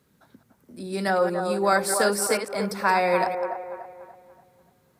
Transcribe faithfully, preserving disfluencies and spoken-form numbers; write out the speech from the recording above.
You know, you are so sick and tired